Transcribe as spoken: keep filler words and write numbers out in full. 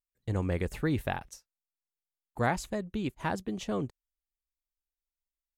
in omega three fats. Grass-fed beef has been shown